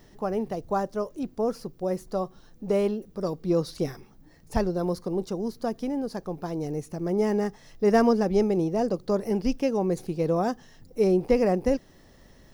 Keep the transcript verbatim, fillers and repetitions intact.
cuarenta y cuatro y por supuesto del propio SIAM. Saludamos con mucho gusto a quienes nos acompañan esta mañana. Le damos la bienvenida al doctor Enrique Gómez Figueroa, eh, integrante